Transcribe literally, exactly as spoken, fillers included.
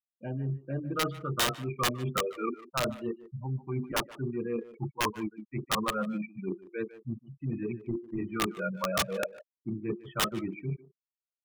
Yani ben birazcık da tatilde şu an ne sağlıyorum. Sadece kafamı koyup yaptığım yere çok fazla yüksek zekalar vermeyi düşünüyorum. Ve gittiğimiz yere çok geziyoruz yani bayağı bayağı. Biz de dışarıda geçiyor.